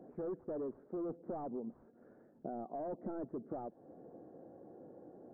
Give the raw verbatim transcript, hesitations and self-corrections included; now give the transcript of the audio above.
church that is full of problems, uh, all kinds of problems.